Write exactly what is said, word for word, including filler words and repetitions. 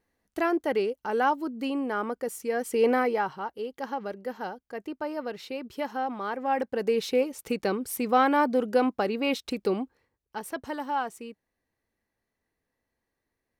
अत्रान्तरे, अलावुद्दीन् नामकस्य सेनायाः एकः वर्गः कतिपयवर्षेभ्यः मार्वाड् प्रदेशे स्थितं सिवाना दुर्गं परिवेष्टितुम् असफलः आसीत्।